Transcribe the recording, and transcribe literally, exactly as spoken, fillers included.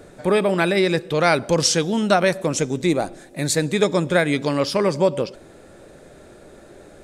aprueba una ley electoral por segunda vez consecutiva en sentido contrario y con los solos votos